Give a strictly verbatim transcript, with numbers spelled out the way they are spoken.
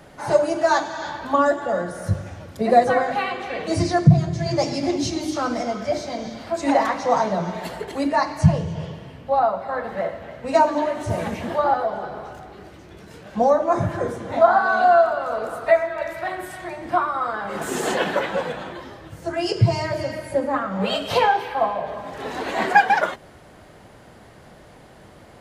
So we've got markers. Are you guys aware? Pantry. This is your pantry that you can choose from in addition okay. to the actual item. We've got tape. Whoa, heard of it. We got more tape. Whoa. More markers. Whoa, spare no expense, string cons. Three pairs of scissors. Be careful.